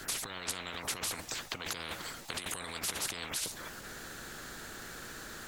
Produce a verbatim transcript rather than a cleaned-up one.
for Arizona. I don't trust them to make a, a deep run and win six games.